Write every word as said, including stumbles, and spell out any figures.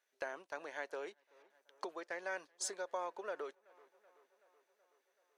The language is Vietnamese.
tám tháng mười hai tới. Cùng với Thái Lan, Singapore cũng là đội